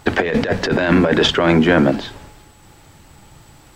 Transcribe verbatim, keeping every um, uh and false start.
to pay a debt to them by destroying Germans.